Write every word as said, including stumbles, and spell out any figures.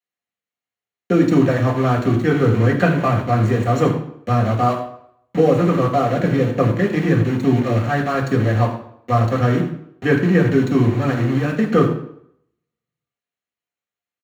Tự chủ đại học là chủ trương đổi mới căn bản toàn diện giáo dục và đào tạo. Bộ Giáo dục Đào tạo đã thực hiện tổng kết thí điểm tự chủ ở hai mươi ba trường đại học và cho thấy việc thí điểm tự chủ mang lại ý nghĩa tích cực